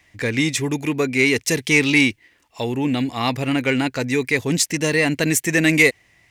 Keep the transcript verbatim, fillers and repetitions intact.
ಗಲೀಜ್ ಹುಡುಗ್ರು ಬಗ್ಗೆ ಎಚ್ಚರ್ಕೆ ಇರ್ಲಿ. ಅವ್ರು ನಮ್ ಆಭರಣಗಳ್ನ ಕದಿಯೋಕೆ ಹೊಂಚ್ತಿದಾರೆ ಅಂತನ್ನಿಸ್ತಿದೆ ನಂಗೆ.